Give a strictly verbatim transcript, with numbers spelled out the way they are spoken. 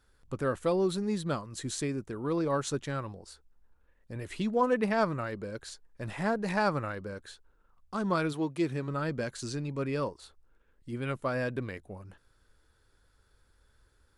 But there are fellows in these mountains who say that there really are such animals. And if he wanted to have an ibex, and had to have an ibex, I might as well get him an ibex as anybody else, even if I had to make one.